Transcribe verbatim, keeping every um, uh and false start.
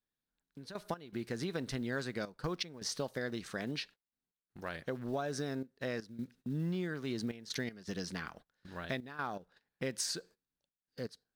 And it's so funny because even ten years ago, coaching was still fairly fringe. Right. It wasn't as nearly as mainstream as it is now. Right. And now it's it's